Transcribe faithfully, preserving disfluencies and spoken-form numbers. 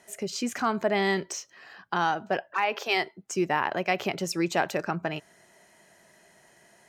because she's confident. Uh, but I can't do that. Like I can't just reach out to a company.